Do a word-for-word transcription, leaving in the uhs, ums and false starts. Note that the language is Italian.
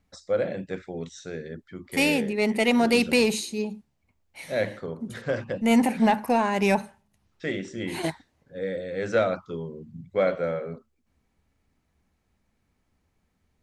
trasparente forse, più Sì, che, che diventeremo dei chiusa. pesci Ecco, dentro un acquario. sì, sì, eh, esatto. Guarda,